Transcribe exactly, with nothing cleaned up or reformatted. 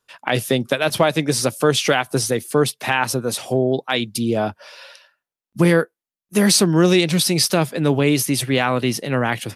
I think that that's why I think this is a first draft. This is a first pass of this whole idea where there's some really interesting stuff in the ways these realities interact with